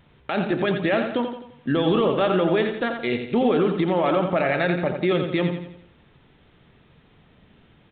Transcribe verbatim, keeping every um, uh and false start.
ante Puente Alto, logró darlo vuelta, estuvo el último balón para ganar el partido en tiempo